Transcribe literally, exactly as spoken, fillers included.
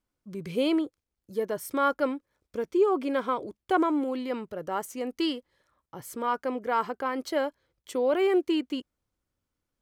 बिभेमि यत् अस्माकं प्रतियोगिनः उत्तमं मूल्यं प्रदास्यन्ति, अस्माकं ग्राहकान् च चोरयन्तीति।